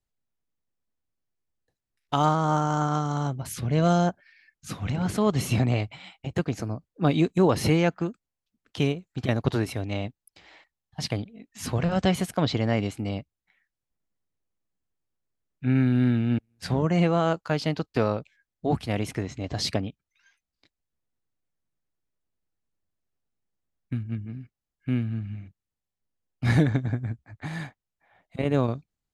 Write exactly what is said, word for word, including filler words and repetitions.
あー、まあ、それは、それはそうですよね。え、特にその、まあ、ゆ要は製薬系みたいなことですよね。確かに、それは大切かもしれないですね。うんうんうん。それは会社にとっては大きなリスクですね。確かに。うんうんうん。うんうんうん。えーでも、